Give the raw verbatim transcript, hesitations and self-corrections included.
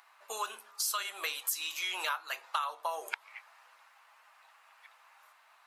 般雖未至於壓力爆煲。